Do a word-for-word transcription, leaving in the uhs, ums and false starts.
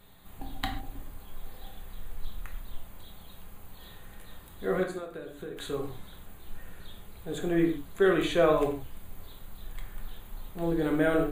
Arrowhead's not that thick, so it's going to be fairly shallow. I'm only going to mount it